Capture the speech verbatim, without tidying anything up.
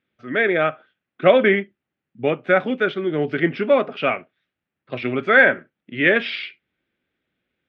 WrestleMania, קודי, בוא תצא החוצה, יש לנו גם צריכים תשובות עכשיו. חשוב לציין, יש